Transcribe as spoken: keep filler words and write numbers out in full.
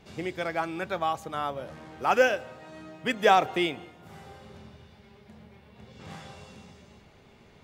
හිමි කරගන්නට වාසනාව ලද විද්‍යාර්ථීන්